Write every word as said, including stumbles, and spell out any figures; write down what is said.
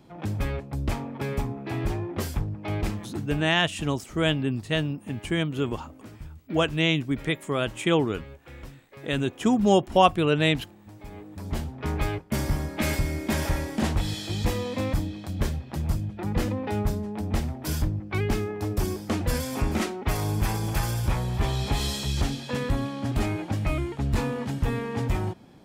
The national trend in, ten, in terms of what names we pick for our children. And the two more popular names,